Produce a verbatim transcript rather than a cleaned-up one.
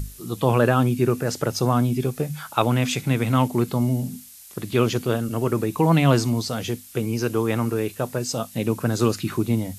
do toho hledání té ropy a zpracování té ropy a on je všechny vyhnal kvůli tomu, tvrdil, že to je novodobý kolonialismus a že peníze jdou jenom do jejich kapes a nejdou k venezuelské chudině.